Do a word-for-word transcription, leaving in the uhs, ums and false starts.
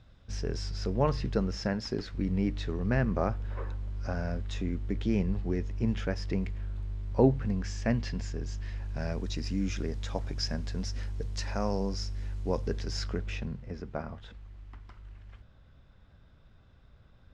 So once you've done the senses, we need to remember uh, to begin with interesting opening sentences, uh, which is usually a topic sentence that tells what the description is about.